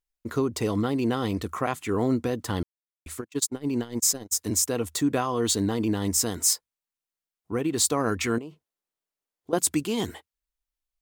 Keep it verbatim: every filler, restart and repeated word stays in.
Code tail ninety-nine to craft your own bedtime for just ninety-nine cents instead of two dollars and ninety-nine cents. Ready to start our journey? Let's begin.